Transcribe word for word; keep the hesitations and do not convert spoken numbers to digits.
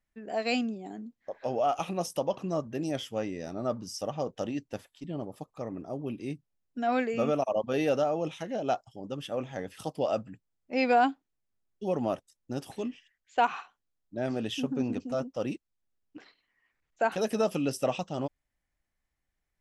الأغاني يعني. هو احنا استبقنا الدنيا شوية يعني. انا بصراحة طريقة تفكيري انا بفكر من اول ايه، نقول باب ايه؟ العربية ده اول حاجة. لا هو ده مش اول حاجة، في خطوة قبله. ايه بقى؟ سوبر ماركت، ندخل صح. نعمل الشوبينج بتاع الطريق. كده صح. كده في الاستراحات هنقعد